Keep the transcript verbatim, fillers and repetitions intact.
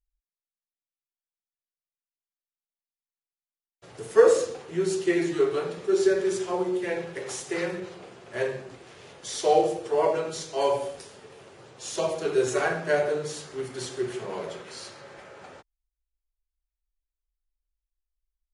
The first use case we are going to present is how we can extend and solve problems of software design patterns with description logics.